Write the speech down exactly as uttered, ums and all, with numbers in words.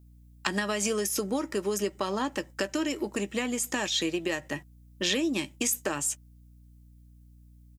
Она возилась с уборкой возле палаток, которые укрепляли старшие ребята — Женя и Стас.